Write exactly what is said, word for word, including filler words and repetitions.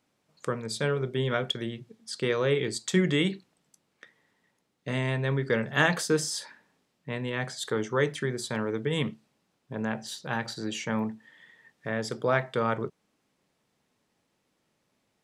from the center of the beam out to the scale A is two D. And then we've got an axis, and the axis goes right through the center of the beam. And that axis is shown as a black dot with